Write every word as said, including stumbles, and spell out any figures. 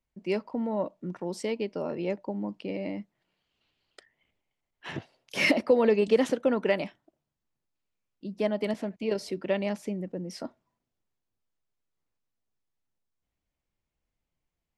Dios como Rusia, que todavía como que, que es como lo que quiere hacer con Ucrania. Y ya no tiene sentido si Ucrania se independizó.